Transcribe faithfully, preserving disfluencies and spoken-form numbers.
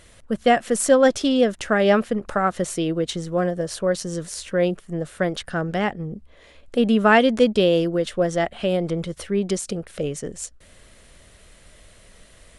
With that facility of triumphant prophecy, which is one of the sources of strength in the French combatant, they divided the day which was at hand into three distinct phases.